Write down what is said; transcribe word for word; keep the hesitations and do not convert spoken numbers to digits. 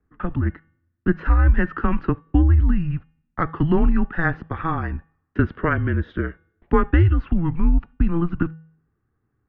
Republic, the time has come to fully leave our colonial past behind, says Prime Minister. Barbados will remove Queen Elizabeth